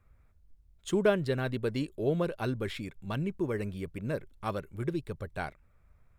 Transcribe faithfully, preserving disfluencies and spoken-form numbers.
Sudan ஜனாதிபதி ஓமர் அல் பஷீர் மன்னிப்பு வழங்கிய பின்னர் அவர் விடுவிக்கப்பட்டார்.